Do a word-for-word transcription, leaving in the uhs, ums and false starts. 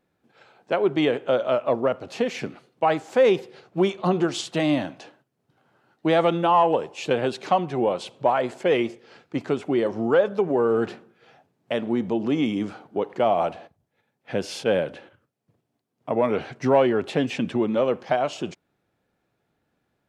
That would be a, a, a repetition. By faith, we understand. We have a knowledge that has come to us by faith because we have read the Word and we believe what God has said. I want to draw your attention to another passage.